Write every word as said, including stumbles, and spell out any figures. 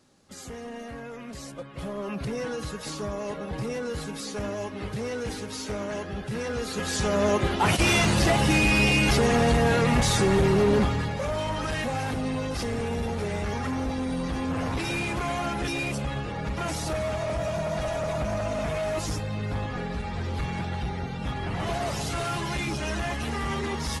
Upon pillars of salt and pillars of salt and pillars of salt and pillars of salt, I hear Jackie dancing.